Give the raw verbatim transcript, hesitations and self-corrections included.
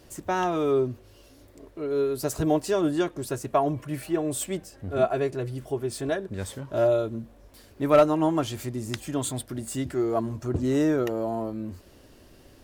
c'est pas, euh, euh, ça serait mentir de dire que ça s'est pas amplifié ensuite mmh. euh, avec la vie professionnelle. Bien sûr. Euh, mais voilà, non, non, moi j'ai fait des études en sciences politiques euh, à Montpellier. Euh,